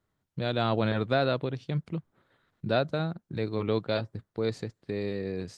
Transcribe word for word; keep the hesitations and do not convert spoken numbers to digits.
Ya le vamos a poner data, por ejemplo. Data, le colocas después este